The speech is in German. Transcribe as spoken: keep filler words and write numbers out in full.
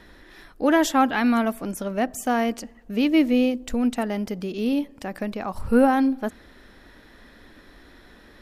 Oder schaut einmal auf unsere Website w w w punkt tontalente punkt de, da könnt ihr auch hören, was